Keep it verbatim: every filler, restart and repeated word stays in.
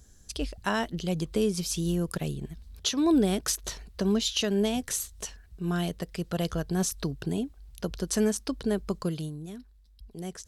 а для дітей зі всієї України. Чому Next? Тому що Next має такий переклад «наступний», тобто це наступне покоління. Next